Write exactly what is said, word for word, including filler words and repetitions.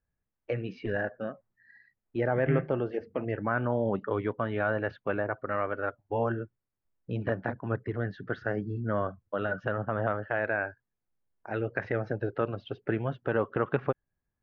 en mi ciudad, ¿no? Y era verlo Ujú. todos los días con mi hermano, o, o yo cuando llegaba de la escuela era ponerme a ver Dragon Ball, intentar convertirme en Super Saiyajin o, o lanzar una Kamehameha era algo que hacíamos entre todos nuestros primos, pero creo que fue